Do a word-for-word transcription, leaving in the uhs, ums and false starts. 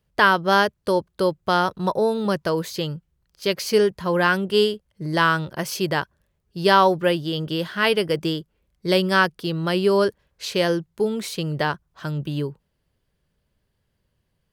ꯇꯥꯕ ꯇꯣꯞ ꯇꯣꯞꯄ ꯃꯑꯣꯡ ꯃꯇꯧꯁꯤꯡ ꯆꯦꯛꯁꯤꯜ ꯊꯧꯔꯥꯡꯒꯤ ꯂꯥꯡ ꯑꯁꯤꯗ ꯌꯥꯎꯕ꯭ꯔꯥ ꯌꯦꯡꯒꯦ ꯍꯥꯏꯔꯒꯗꯤ ꯂꯩꯉꯥꯛꯀꯤ ꯃꯌꯣꯜ ꯁꯦꯜ ꯄꯨꯡꯁꯤꯡꯗ ꯍꯪꯕꯤꯌꯨ꯫